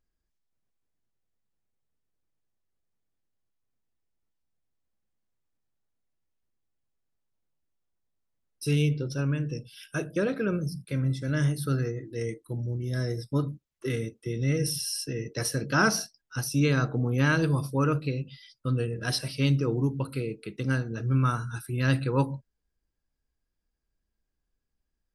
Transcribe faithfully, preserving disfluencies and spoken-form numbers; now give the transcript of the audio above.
Sí, totalmente. Ah, y ahora que, lo, men- que mencionas eso de, de comunidades, ¿vos eh, tenés, eh, te acercás así a comunidades o a foros que, donde haya gente o grupos que, que tengan las mismas afinidades que vos?